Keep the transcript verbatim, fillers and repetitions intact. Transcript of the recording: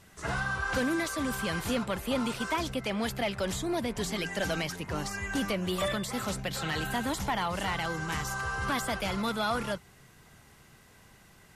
Con una solución cien por ciento digital que te muestra el consumo de tus electrodomésticos y te envía consejos personalizados para ahorrar aún más. Pásate al modo ahorro